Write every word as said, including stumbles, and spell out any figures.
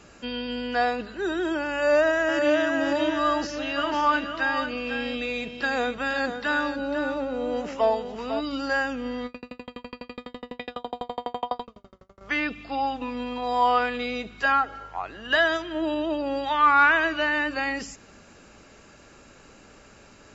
النَّهَارِ مُبْصِرَةً لِتَبْتَغُوا فَضْلًا بِكُمْ وَلِتَعْلَمُوا عَدَدَ